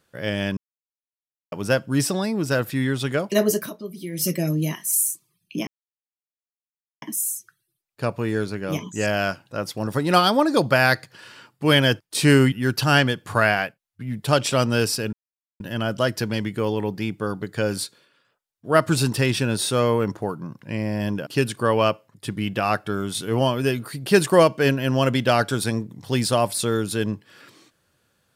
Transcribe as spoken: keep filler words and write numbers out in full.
And was that recently? Was that a few years ago? That was a couple of years ago. Yes. Yeah. Yes. A couple of years ago. Yes. Yeah. That's wonderful. You know, I want to go back, Buena, to your time at Pratt. You touched on this, and, and I'd like to maybe go a little deeper because representation is so important, and kids grow up to be doctors. They want, they, kids grow up and, and want to be doctors and police officers and